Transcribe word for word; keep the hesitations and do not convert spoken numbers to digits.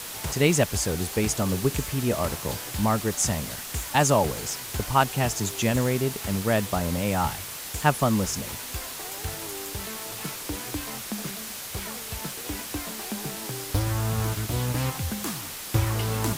Today's episode is based on the Wikipedia article, Margaret Sanger. As always, the podcast is generated and read by an A I. Have fun listening.